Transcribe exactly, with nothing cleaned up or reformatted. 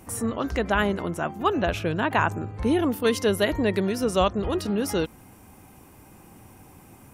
und gedeihen unser wunderschöner Garten. Beerenfrüchte, seltene Gemüsesorten und Nüsse